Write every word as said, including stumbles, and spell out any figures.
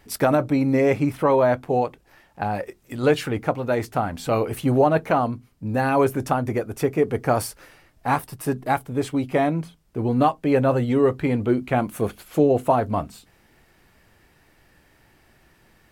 It's going to be near Heathrow Airport, uh, literally a couple of days' time. So if you want to come, now is the time to get the ticket, because after to, after this weekend, there will not be another European boot camp for four or five months.